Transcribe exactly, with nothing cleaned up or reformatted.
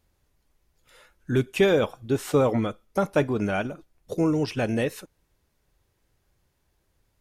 Le chœur, de forme pentagonale, prolonge la nef.